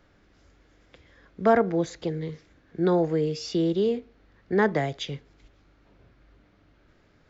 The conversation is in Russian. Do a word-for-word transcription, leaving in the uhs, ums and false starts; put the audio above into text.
барбоскины новые серии на даче